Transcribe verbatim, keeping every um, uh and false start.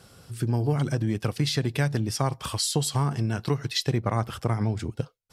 في موضوع الأدوية ترى في الشركات اللي صار تخصصها إنها تروح وتشتري براءة اختراع موجودة